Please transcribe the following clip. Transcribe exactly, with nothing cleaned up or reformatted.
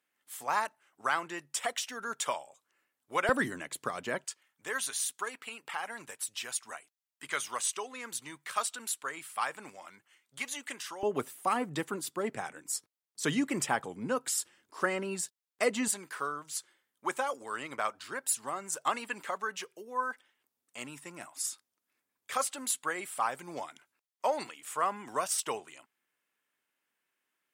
Flat, rounded, textured, or tall. Whatever your next project, there's a spray paint pattern that's just right. Because Rust-Oleum's new Custom Spray five in one gives you control with five different spray patterns. So you can tackle nooks, crannies, edges, and curves without worrying about drips, runs, uneven coverage, or anything else. Custom Spray five in one. Only from Rust-Oleum.